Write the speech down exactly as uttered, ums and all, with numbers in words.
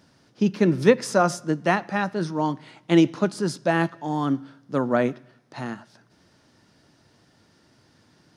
He convicts us that that path is wrong, and he puts us back on the right path.